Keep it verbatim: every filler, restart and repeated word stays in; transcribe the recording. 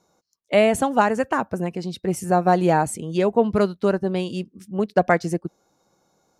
É, são várias etapas, né, que a gente precisa avaliar, assim. E eu, como produtora também, e muito da parte executiva,